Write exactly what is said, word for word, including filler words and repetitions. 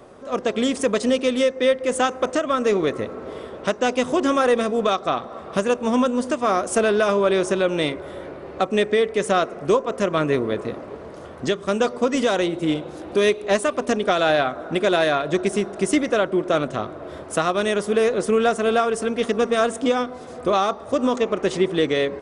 और तकलीफ़ से बचने के लिए पेट के साथ पत्थर बांधे हुए थे। हत्ता कि ख़ुद हमारे महबूब आका हज़रत मोहम्मद मुस्तफ़ा सल्लल्लाहु अलैहि वसल्लम ने अपने पेट के साथ दो पत्थर बांधे हुए थे। जब खंदक खोदी जा रही थी तो एक ऐसा पत्थर निकाल आया निकल आया जो किसी किसी भी तरह टूटता न था। सहाबा ने रसूल रसूलुल्लाह सल्लल्लाहु अलैहि वसल्लम की खिदमत में अर्ज़ किया तो आप ख़ुद मौके पर तशरीफ़ ले गए।